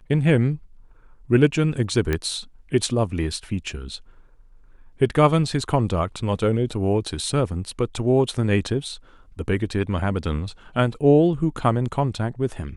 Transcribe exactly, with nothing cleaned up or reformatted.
In him, religion exhibits its loveliest features. It governs his conduct not only towards his servants, but towards the natives, the bigoted Mohammedans, and all who come in contact with him.